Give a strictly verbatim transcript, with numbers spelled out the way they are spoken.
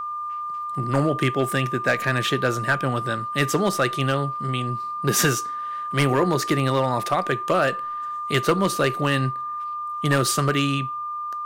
normal people think that that kind of shit doesn't happen with them. It's almost like, you know, I mean, this is, I mean, we're almost getting a little off topic, but it's almost like when, you know, somebody